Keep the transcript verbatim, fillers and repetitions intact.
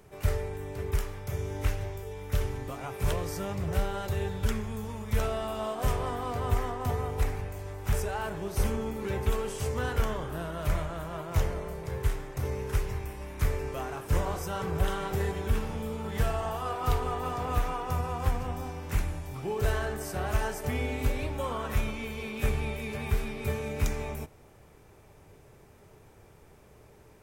برافرازم هللویا در حضور دشمنانم، برافرازم هللویا بلندتر از بیماری.